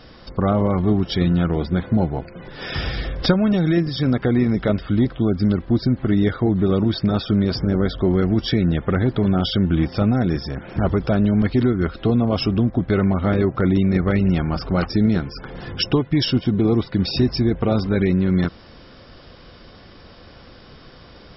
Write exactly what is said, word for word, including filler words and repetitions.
справа вывучэння розных моваў. Чаму, нягледзячы на калійны канфлікт, Владзімір Пуцін прыехаў у Беларусь на сумеснае вайсковае вучэнне? Пра гэта ў нашым бліц-аналізе. А пытанне ў Магілёве: хто, на вашу думку, перамагае ў калійнай вайне, Масква ці Менск? Што пішуць у беларускім сеціве пра здарэнне ў Менску?